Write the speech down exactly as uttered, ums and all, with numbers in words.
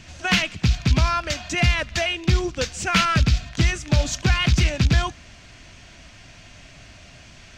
Thank mom and dad, they knew the time. Gizmo scratching milk.